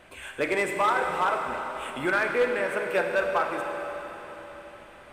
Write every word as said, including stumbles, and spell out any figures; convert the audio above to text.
लेकिन इस बार भारत ने यूनाइटेड नेशन के अंदर पाकिस्तान